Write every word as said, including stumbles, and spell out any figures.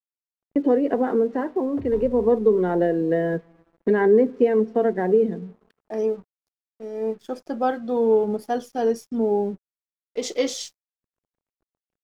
في طريقة بقى ما أنتِ عارفة ممكن أجيبها برضه من على ال من على النت يعني أتفرّج عليها. أيوه. آآ شُفت برضه مسلسل اسمه إيش إيش؟